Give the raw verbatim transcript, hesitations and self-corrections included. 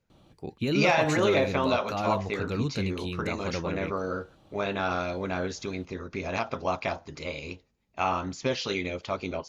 Yeah, and really I found that with talk therapy too, pretty much whenever when uh when I was doing therapy, I'd have to block out the day. Um, especially, you know, if talking about